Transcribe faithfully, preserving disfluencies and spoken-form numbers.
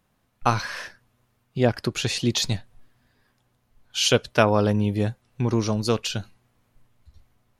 Ach, jak tu prześlicznie! — szeptała leniwie, mrużąc oczy.